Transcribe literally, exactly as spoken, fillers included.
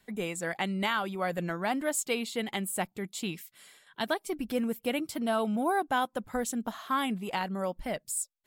Stargazer, and now you are the Narendra Station and Sector Chief. I'd like to begin with getting to know more about the person behind the Admiral Pips.